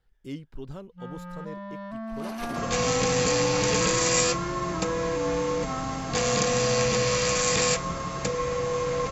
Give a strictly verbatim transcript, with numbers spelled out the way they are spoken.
এই প্রধান অবস্থানের একটি খোলা